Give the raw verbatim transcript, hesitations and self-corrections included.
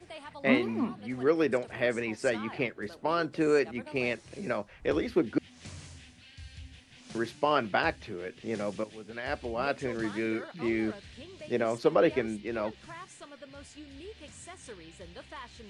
and mm. you really don't have any say. You can't respond to it. You can't, you know, at least with Google, respond back to it, you know, but with an Apple iTunes review, you, you know, somebody can, you know,